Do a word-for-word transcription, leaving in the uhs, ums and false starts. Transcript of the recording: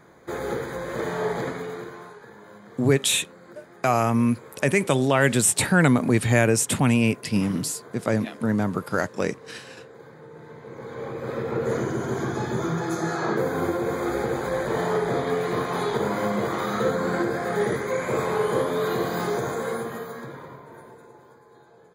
which um, I think the largest tournament we've had is twenty-eight teams, if I yeah. remember correctly.